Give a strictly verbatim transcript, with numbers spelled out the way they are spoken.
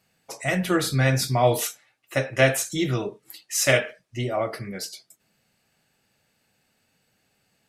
enters man's mouth, that, that's evil, said the alchemist.